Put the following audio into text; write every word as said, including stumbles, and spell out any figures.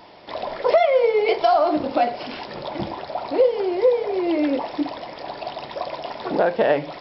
It's all over the place. Okay.